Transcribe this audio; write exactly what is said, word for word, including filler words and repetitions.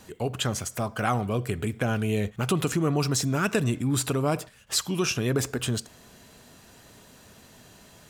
Občan sa stal kráľom Veľkej Británie. Na tomto filme môžeme si nádherne ilustrovať skutočné nebezpečenstvo